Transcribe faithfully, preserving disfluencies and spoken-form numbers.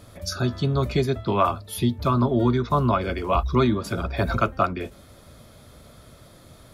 最近の ケーゼット は Twitter のオーディオファンの間では黒い噂が絶えなかったんで、